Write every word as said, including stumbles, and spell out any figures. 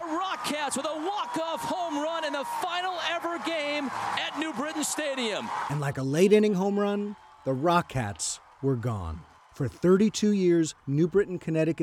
Rockcats with a walk-off home run in the final ever game at New Britain Stadium. And like a late-inning home run, the Rockcats were gone. For thirty-two years, New Britain, Connecticut